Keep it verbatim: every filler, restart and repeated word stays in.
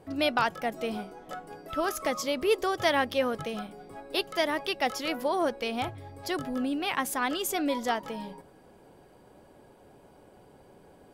में बात करते हैं। ठोस कचरे भी दो तरह के होते हैं। एक तरह के कचरे वो होते हैं जो भूमि में आसानी से मिल जाते हैं